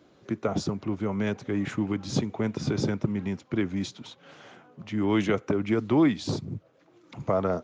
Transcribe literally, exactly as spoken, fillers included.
precipitação pluviométrica e chuva de cinquenta a sessenta milímetros previstos de hoje até o dia dois para